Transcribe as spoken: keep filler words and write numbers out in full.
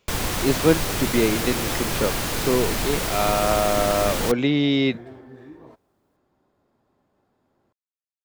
It's going to be an Indian Muslim shop. So okay, uh, only